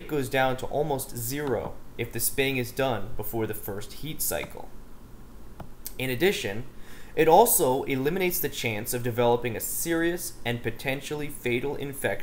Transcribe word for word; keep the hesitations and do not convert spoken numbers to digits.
it goes down to almost zero if the spinning is done before the first heat cycle. In addition, it also eliminates the chance of developing a serious and potentially fatal infection